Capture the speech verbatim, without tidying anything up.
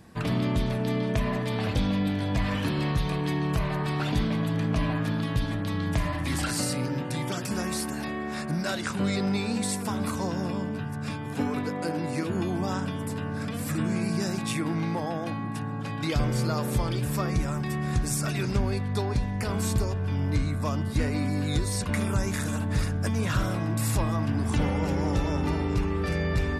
Is gesien die wat luister na die goeie nuus van God, woorde in jou hart vloei uit jou mond. Die aanslag van die vyand sal jou nooit ooit kan stop nie, want jy is 'n kryger in die hand van God.